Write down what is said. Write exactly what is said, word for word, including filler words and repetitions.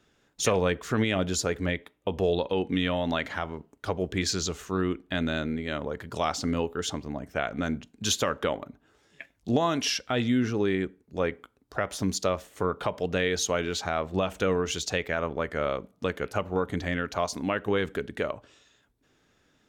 So like for me, I'll just like make a bowl of oatmeal and like have a couple pieces of fruit and then, you know, like a glass of milk or something like that. And then just start going. Yeah. Lunch, I usually like prep some stuff for a couple days. So I just have leftovers, just take out of like a, like a Tupperware container, toss in the microwave, good to go.